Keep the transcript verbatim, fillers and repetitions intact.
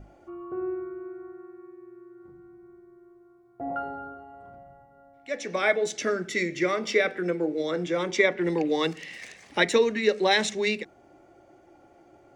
Get your Bibles, turn to John chapter number one. John chapter number one. I told you last week